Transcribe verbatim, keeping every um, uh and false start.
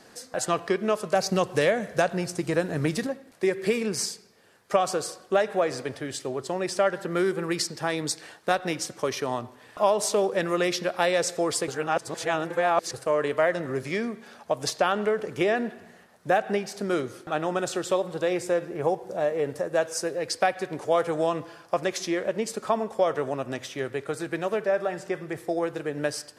That's not good enough. If that's not there, that needs to get in immediately. The appeals process, likewise, has been too slow. It's only started to move in recent times. That needs to push on. Also, in relation to I S four sixty, Authority of Ireland review of the standard, again, that needs to move. I know Minister Sullivan today said he hoped uh, in t- that's expected in quarter one of next year. It needs to come in quarter one of next year because there have been other deadlines given before that have been missed.